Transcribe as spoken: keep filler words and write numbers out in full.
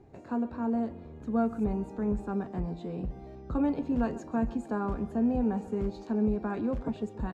A colour palette to welcome in spring summer energy. Comment if you like this quirky style and send me a message telling me about your precious pet.